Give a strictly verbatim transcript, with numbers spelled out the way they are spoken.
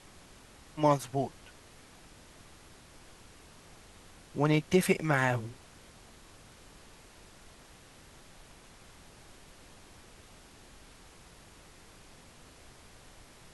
مظبوط. ونتفق معاهم.